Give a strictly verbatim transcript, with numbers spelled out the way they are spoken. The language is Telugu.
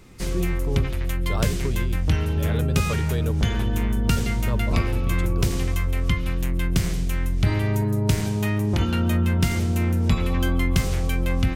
స్వింగ్ కోన్ జారిపోయి నేల మీద పడిపోయినప్పుడు ఎంత బాధ అనిపించిందో.